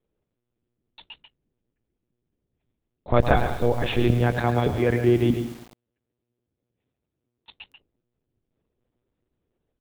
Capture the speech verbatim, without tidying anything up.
kwata sau ashirin ya kama biyar daidai.